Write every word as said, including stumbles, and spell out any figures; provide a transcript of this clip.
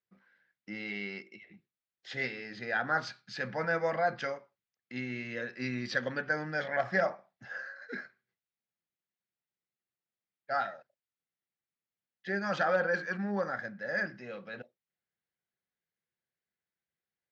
Y y sí, sí, además se pone borracho y, eh, y se convierte en un desgraciado. Claro. Sí, no, o sea, a ver, es es muy buena gente, ¿eh? El tío, pero